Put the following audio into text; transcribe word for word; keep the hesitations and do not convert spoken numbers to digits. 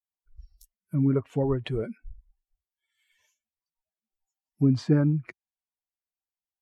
and we look forward to it. When sin